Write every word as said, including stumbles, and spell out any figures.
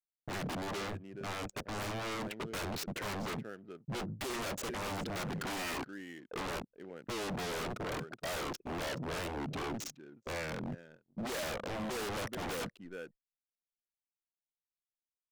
Anita, Anita, uh, language, language in terms of, in terms of getting that technology to have a degree, it went, it went overboard. I love languages, and, and yeah, I'm very lucky that